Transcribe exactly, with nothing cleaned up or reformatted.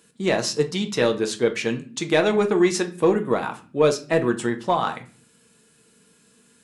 Yes, a detailed description, together with a recent photograph, was Edward's reply.